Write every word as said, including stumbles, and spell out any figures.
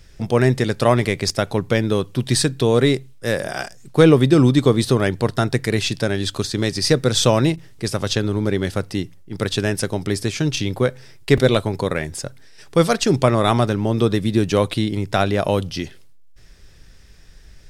componenti elettroniche che sta colpendo tutti i settori, eh, quello videoludico ha visto una importante crescita negli scorsi mesi, sia per Sony, che sta facendo numeri mai fatti in precedenza con PlayStation cinque, che per la concorrenza. Puoi farci un panorama del mondo dei videogiochi in Italia oggi?